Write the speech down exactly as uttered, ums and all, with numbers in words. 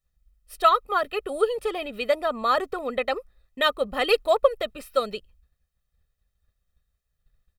Stock market ఊహించలేని విధంగా మారుతూ ఉండటం నాకు భలే కోపం తెప్పిస్తోంది.